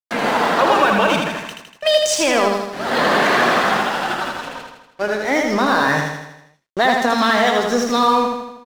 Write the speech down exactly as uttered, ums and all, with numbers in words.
I want my money back. Me too. But it ain't mine. Last time I had was this long.